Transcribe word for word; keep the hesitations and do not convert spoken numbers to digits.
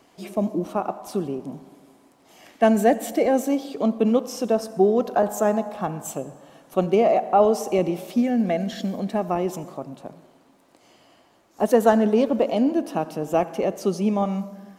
sich vom Ufer abzulegen. Dann setzte er sich und benutzte das Boot als seine Kanzel, von der aus er die vielen Menschen unterweisen konnte. Als er seine Lehre beendet hatte, sagte er zu Simon: